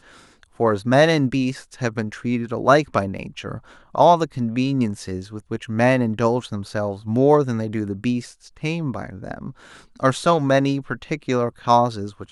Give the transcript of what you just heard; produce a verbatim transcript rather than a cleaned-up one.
For as men and beasts have been treated alike by nature, all the conveniences with which men indulge themselves more than they do the beasts tamed by them, are so many particular causes which